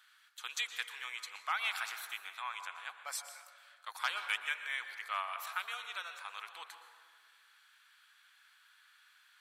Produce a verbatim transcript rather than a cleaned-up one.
전직 대통령이 지금 빵에 가실 수도 있는 상황이잖아요. 맞습니다. 그러니까 과연 몇 년 내에 우리가 사면이라는 단어를 또